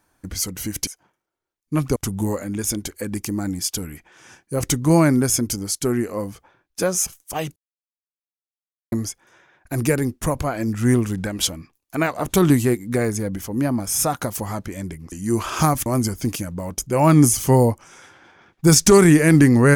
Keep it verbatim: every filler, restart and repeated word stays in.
episode fifty. Not to go and listen to Eddie Kimani's story. You have to go and listen to the story of just fighting and getting proper and real redemption. And I've told you guys here before, me, I'm a sucker for happy endings. You have the ones you're thinking about. The ones for the story ending where